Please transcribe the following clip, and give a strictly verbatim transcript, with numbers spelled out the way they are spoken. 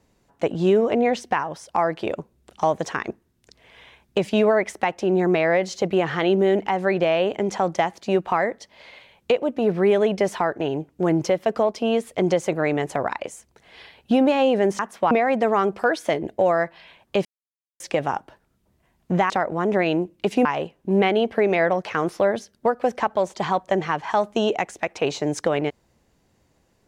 that you and your spouse argue all the time. If you were expecting your marriage to be a honeymoon every day until death do you part, it would be really disheartening when difficulties and disagreements arise. You may even, that's why you married the wrong person, or if you just give up. That start wondering if you, many premarital counselors work with couples to help them have healthy expectations going in.